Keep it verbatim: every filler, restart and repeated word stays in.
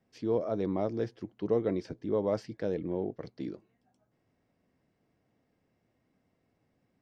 estableció además la estructura organizativa básica del nuevo partido.